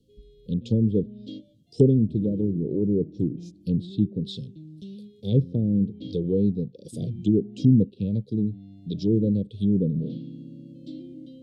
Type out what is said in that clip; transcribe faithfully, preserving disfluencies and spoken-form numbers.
In terms of putting together your order of proof and sequencing, I find the way that if I do it too mechanically, the jury doesn't have to hear it anymore.